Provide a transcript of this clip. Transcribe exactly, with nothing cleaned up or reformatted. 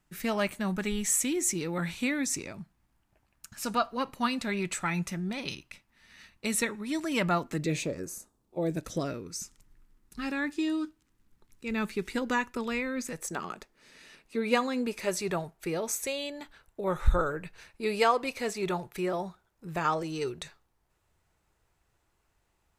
You feel like nobody sees you or hears you. So, but what point are you trying to make? Is it really about the dishes or the clothes? I'd argue, you know, if you peel back the layers, it's not. You're yelling because you don't feel seen or heard. You yell because you don't feel valued.